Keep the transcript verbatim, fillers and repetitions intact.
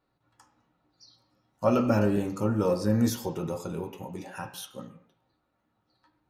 حالا برای این کار لازم نیست خود را داخل اتومبیل حبس کنید.